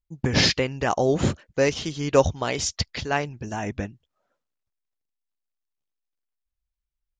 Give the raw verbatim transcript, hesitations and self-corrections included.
Bestände auf, welche jedoch meist klein bleiben.